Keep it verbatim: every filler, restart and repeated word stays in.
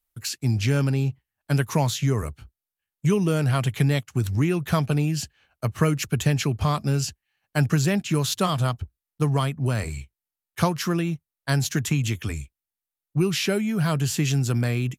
in Germany and across Europe. You'll learn how to connect with real companies, approach potential partners, and present your startup the right way, culturally and strategically. We'll show you how decisions are made